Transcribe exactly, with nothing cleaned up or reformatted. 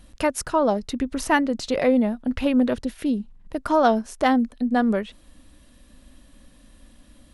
Cat's collar to be presented to the owner on payment of the fee. The collar stamped and numbered.